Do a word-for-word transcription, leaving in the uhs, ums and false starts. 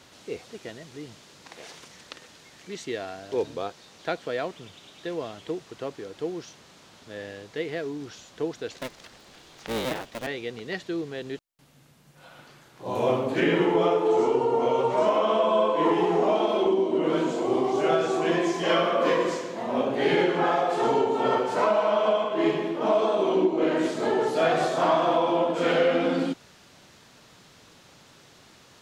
Ja, det kan nemt blive. Vi siger åbenbart tak for i aften. Det var to på Toppe og Tos med det her uges torsdagsdag. Vi er tilbage igen i næste uge med et nyt. Og det var to på Toppe og ugens torsdagsdag. Og det var to på Toppe og ugens torsdagsdag.